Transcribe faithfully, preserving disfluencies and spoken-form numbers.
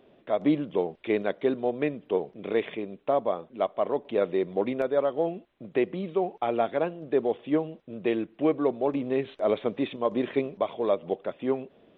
cabildo que en aquel momento regentaba la parroquia de Molina de Aragón, debido a la gran devoción del pueblo molinés a la Santísima Virgen bajo la advocación